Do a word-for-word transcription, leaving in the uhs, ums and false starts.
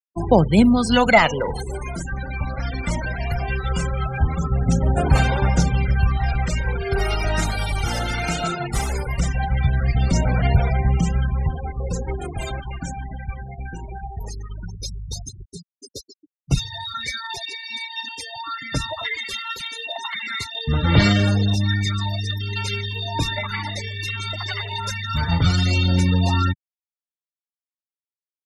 Podemos lograrlo.